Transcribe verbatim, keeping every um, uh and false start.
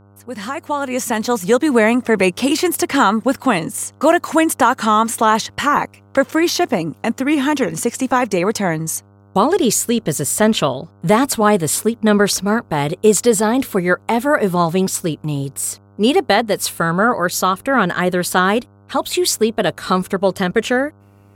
With high-quality essentials you'll be wearing for vacations to come with Quince. Go to quince.com slash pack for free shipping and three sixty-five day returns. Quality sleep is essential. That's why the Sleep Number Smart Bed is designed for your ever-evolving sleep needs. Need a bed that's firmer or softer on either side? Helps you sleep at a comfortable temperature?